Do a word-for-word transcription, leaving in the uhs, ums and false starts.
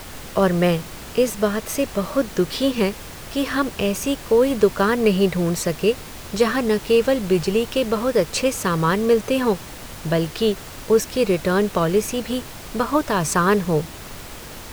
और मैं इस बात से बहुत दुखी हैं कि हम ऐसी कोई दुकान नहीं ढूंढ सके जहां न केवल बिजली के बहुत अच्छे सामान मिलते हों, बल्कि उसकी रिटर्न पॉलिसी भी बहुत आसान हो।